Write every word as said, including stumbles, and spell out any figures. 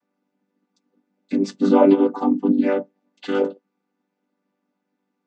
Insbesondere komponierte